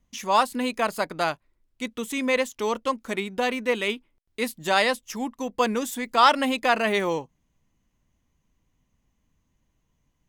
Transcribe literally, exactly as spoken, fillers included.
ਵਿਸ਼ਵਾਸ ਨਹੀਂ ਕਰ ਸਕਦਾ ਕਿ ਤੁਸੀਂ ਮੇਰੇ ਸਟੋਰ ਤੋਂ ਖ਼ਰੀਦਦਾਰੀ ਦੇ ਲਈ ਇਸ ਜਾਇਜ਼ ਛੂਟ ਕੂਪਨ ਨੂੰ ਸਵੀਕਾਰ ਨਹੀਂ ਕਰ ਰਹੇ ਹੋ।